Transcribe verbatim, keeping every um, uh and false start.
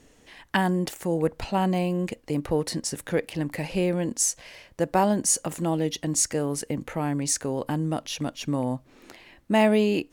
And forward planning, the importance of curriculum coherence, the balance of knowledge and skills in primary school, and much, much more. Mary